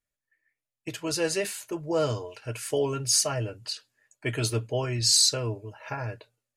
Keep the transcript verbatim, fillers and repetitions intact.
It was as if the world had fallen silent because the boy's soul had.